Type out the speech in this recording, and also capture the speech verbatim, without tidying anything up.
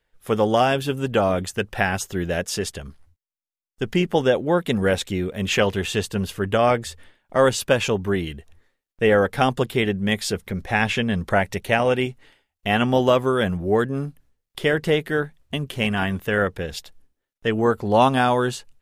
for the lives of the dogs that pass through that system. The people that work in rescue and shelter systems for dogs are a special breed. They are a complicated mix of compassion and practicality, animal lover and warden, caretaker, and canine therapist. They work long hours,